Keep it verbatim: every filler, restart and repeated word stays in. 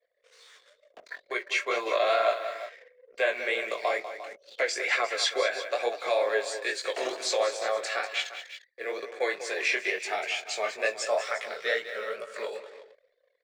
which will uh, then mean that I basically have a square. The whole car is, it's got all the sides now attached in all the points that it should be attached, so I can then start hacking at the apron and the floor.